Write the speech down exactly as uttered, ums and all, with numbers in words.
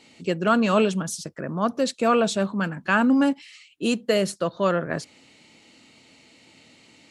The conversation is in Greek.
Κεντρώνει όλες μας τις εκκρεμότητες και όλα όσα έχουμε να κάνουμε, είτε στο χώρο εργασίας,